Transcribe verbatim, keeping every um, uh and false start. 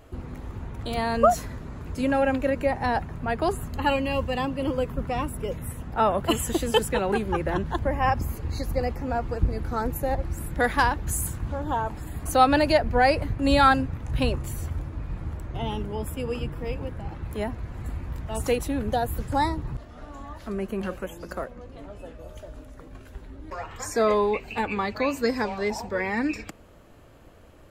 And do you know what I'm gonna get at Michael's? I don't know, but I'm gonna look for baskets. Oh, okay, so she's just gonna leave me then. Perhaps she's gonna come up with new concepts. Perhaps. Perhaps. So I'm gonna get bright neon paints. And we'll see what you create with that. Yeah. That's, Stay tuned. That's the plan. I'm making her push the cart. So at Michael's, they have this brand.